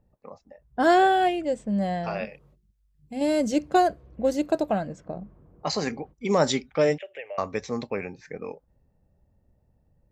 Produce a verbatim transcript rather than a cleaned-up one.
ってますね。ああ、いいですね。はい。えー、実家、ご実家とかなんですか？あ、そうですね。ご今、実家でちょっと今別のとこいるんですけど、